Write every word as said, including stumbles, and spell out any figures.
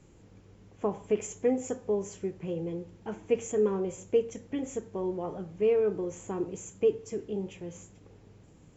For fixed principal's repayment, a fixed amount is paid to principal while a variable sum is paid to interest.